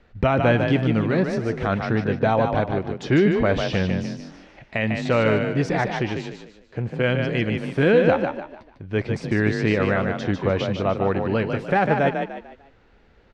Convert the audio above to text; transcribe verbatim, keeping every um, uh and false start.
but they've given the rest of the country the ballot paper with the two questions, and so this actually just confirms even further the conspiracy around the two questions that I've already believed. The fact that they